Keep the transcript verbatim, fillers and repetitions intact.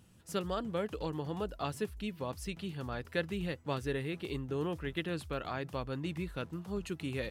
Salman but और मोहम्मद आसिफ की वापसी की हिमायत कर दी है। वाज़ेह रहे कि इन दोनों क्रिकेटर्स पर आयद पाबंदी भी खत्म हो चुकी है।